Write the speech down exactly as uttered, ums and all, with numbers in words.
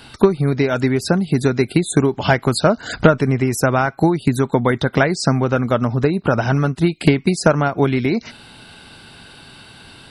को हिउँदे अधिवेशन हिजोदेखि शुरू भएको छ। प्रतिनिधि सभाको हिजोको बैठकलाई सम्बोधन गर्नुहुँदै प्रधानमन्त्री केपी शर्मा ओलीले